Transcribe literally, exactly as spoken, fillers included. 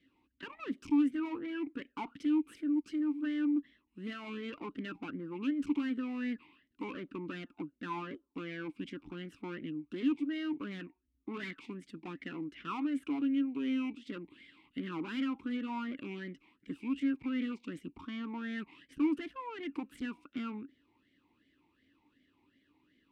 I don't know if teased it out there, but updates from the two of them, they opened up that new link together, they opened up about their future plans for an engagement, and reactions to Becca and Thomas getting engaged, and, and how that all played out, and the future of Play-Doh's Jesse Pamela. So there's definitely a lot of good stuff, um,